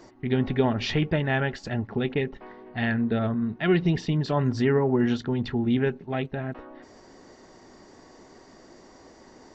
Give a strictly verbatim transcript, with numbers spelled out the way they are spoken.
You're going to go on Shape Dynamics and click it, and um, everything seems on zero. We're just going to leave it like that.